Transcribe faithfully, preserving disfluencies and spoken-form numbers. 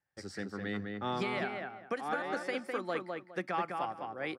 It's the same for me. Um, yeah, but it's not the same for like like The Godfather, right?